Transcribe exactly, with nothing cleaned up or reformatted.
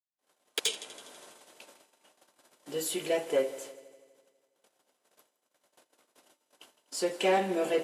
dessus de la tête. Ce calme répond